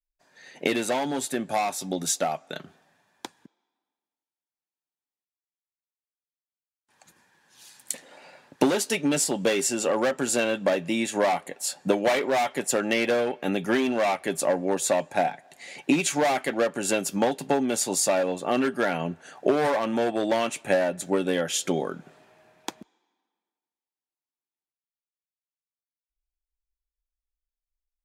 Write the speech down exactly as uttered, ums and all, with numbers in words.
It is almost impossible to stop them. Ballistic missile bases are represented by these rockets. The white rockets are NATO, and the green rockets are Warsaw Pact. Each rocket represents multiple missile silos underground or on mobile launch pads where they are stored.